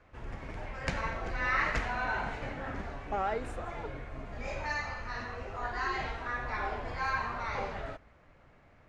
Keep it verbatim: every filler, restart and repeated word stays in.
ตายซะ